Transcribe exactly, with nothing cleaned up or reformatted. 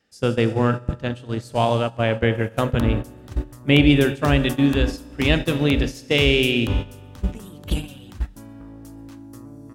so they weren't potentially swallowed up by a bigger company. Maybe they're trying to do this preemptively to stay in the game.